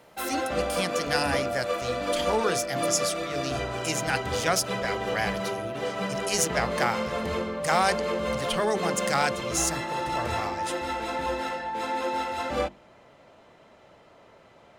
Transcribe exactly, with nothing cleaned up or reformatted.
I think we can't deny that the Torah's emphasis really is not just about gratitude, it is about God. God, the Torah wants God to be central to our lives.